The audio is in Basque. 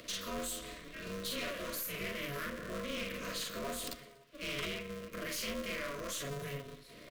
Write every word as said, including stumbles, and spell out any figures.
askoz, txiago zirenean horiek askoz, ere presente hau zuen.